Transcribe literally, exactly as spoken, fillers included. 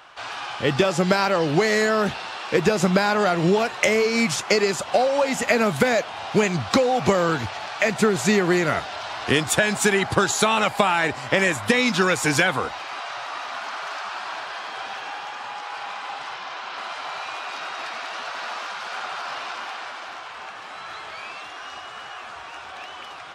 It doesn't matter where, it doesn't matter at what age, it is always an event when Goldberg enters the arena. Intensity personified and as dangerous as ever.